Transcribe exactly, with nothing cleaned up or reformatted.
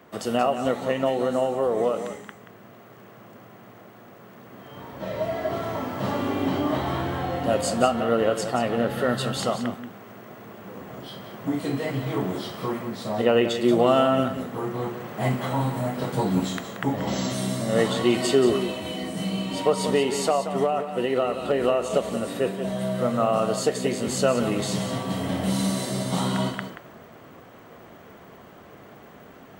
It's an album they're playing over and over, or what? That's nothing really, that's kind of interference or something. We can then hear whispering inside. They got H D one. And contact the police. And H D two. It's supposed to be soft rock, but they got play a lot of stuff from the fifth, from uh, the sixties and seventies.